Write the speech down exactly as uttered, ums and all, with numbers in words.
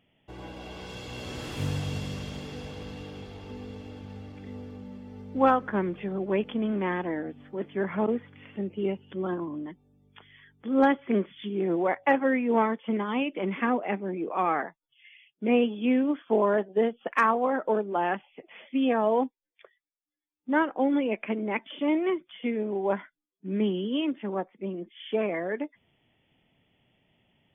Welcome to Awakening Matters with your host, Cynthia Sloan. Blessings to you wherever you are tonight and however you are. May you, for this hour or less, feel not only a connection to me, to what's being shared,